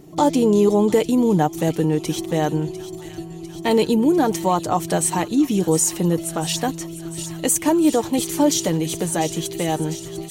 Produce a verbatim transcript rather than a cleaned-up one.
Ordinierung der Immunabwehr benötigt werden. Eine Immunantwort auf das H I-Virus findet zwar statt, es kann jedoch nicht vollständig beseitigt werden.